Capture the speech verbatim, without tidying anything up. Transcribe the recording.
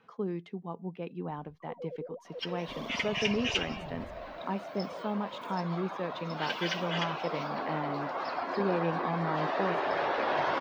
clue to what will get you out of that difficult situation. So for me, for instance, I spent so much time researching about digital marketing and creating online courses.